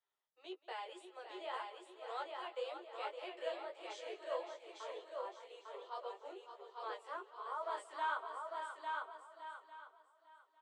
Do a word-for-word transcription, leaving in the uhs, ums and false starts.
मी Paris मधल्या नॉत्र डेम cathedral मध्ये शिरलो आणि आतली गुहा बघून माझा आ वासला वासला